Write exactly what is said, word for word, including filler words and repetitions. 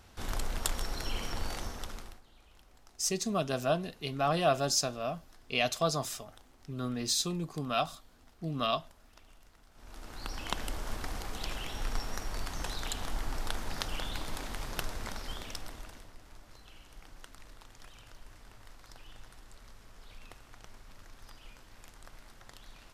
Sethu Madhavan est marié à Valsava et a trois enfants, nommés Sonu Kumar, Uma,